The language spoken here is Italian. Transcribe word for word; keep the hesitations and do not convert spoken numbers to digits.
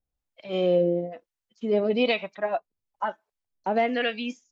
Ehm, ti devo dire che però a avendolo vis